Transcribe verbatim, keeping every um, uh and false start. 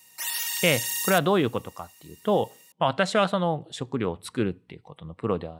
で、これはどういうことかっていうと、まあ、私はその食料を作るっていうことのプロでは